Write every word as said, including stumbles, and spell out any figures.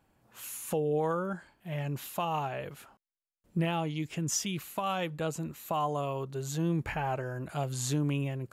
four, and five. Now you can see five doesn't follow the zoom pattern of zooming in